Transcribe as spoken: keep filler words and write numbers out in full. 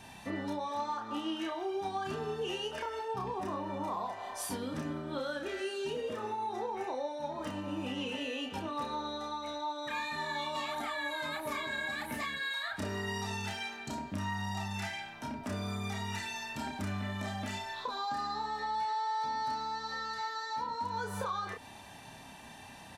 我有我一个是你有一个。